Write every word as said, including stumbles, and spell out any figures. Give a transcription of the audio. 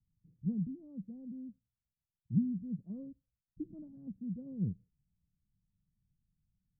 when Deion Sanders leaves this earth, he's going to ask his earth.